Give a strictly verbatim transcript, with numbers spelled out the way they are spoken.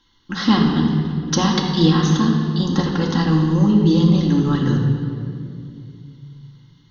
Herman, Jack y Asa interpretaron muy bien el uno al otro.